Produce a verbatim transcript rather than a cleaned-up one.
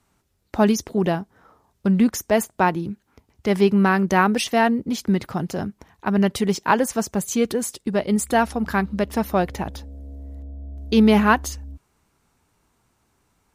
Pollys Bruder und Luke's Best Buddy, der wegen Magen-Darm-Beschwerden nicht mit konnte, aber natürlich alles, was passiert ist, über Insta vom Krankenbett verfolgt hat. Emir hat